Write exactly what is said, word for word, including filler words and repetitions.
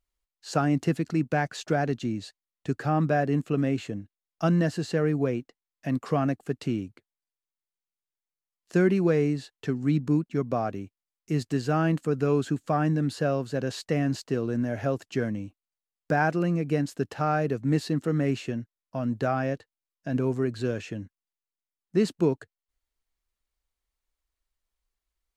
scientifically backed strategies to combat inflammation, unnecessary weight, and chronic fatigue. thirty Ways to Reboot Your Body is designed for those who find themselves at a standstill in their health journey, battling against the tide of misinformation on diet and overexertion. This book